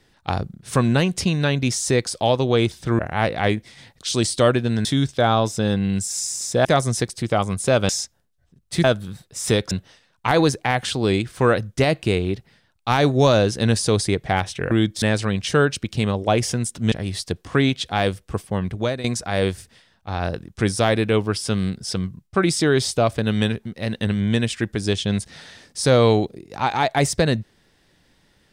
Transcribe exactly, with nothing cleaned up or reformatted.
Uh, from nineteen ninety-six all the way through, I, I actually started in the two thousand six, two thousand seven, two thousand six. I was actually, for a decade, I was an associate pastor. Through Nazarene Church, became a licensed. I used to preach. I've performed weddings. I've uh, presided over some some pretty serious stuff in a in, in a ministry positions. So I, I spent a